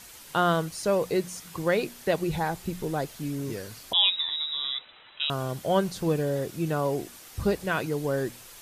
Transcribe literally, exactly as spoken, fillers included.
Um, so it's great that we have people like you yes. um, on Twitter, you know, putting out your work,